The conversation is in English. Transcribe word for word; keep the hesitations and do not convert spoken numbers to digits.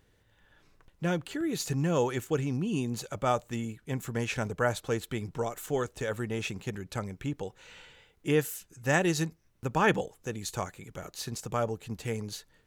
Now, I'm curious to know if what he means about the information on the brass plates being brought forth to every nation, kindred, tongue, and people, if that isn't the Bible that he's talking about, since the Bible contains